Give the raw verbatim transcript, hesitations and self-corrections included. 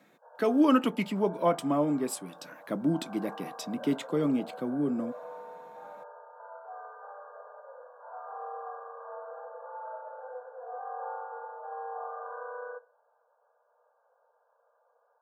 Kawuono to kik iwuog ot maonge sweta, kabut gi jaket, nikech koyo ng'ich kawuono.